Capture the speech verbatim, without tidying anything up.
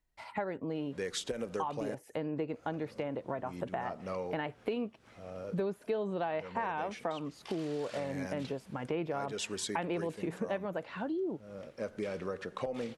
inherently the extent of their obvious plan, and they can understand it right off the bat. Know, and I think uh, those skills that I have from school and, and, and just my day job, I'm able to, everyone's like, how do you? Uh, F B I Director Comey.